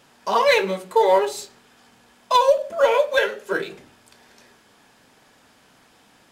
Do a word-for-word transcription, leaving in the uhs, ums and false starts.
I am, of course, Oprah Winfrey.